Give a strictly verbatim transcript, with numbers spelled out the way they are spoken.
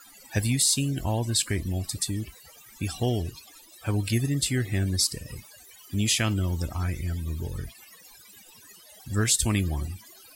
Have you seen all this great multitude? Behold, I will give it into your hand this day, and you shall know that I am the Lord. Verse twenty-one.